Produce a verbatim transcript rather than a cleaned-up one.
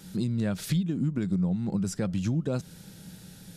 ihm ja viele übel genommen und es gab Judas